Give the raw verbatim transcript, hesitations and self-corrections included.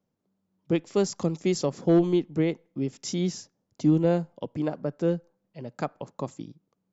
breakfast consists of wholemeal bread with cheese tuna or peanut butter and a cup of coffee